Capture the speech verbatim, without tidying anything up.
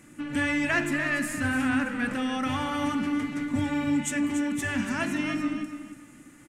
غیرت سر به داران کوچه کوچه هزین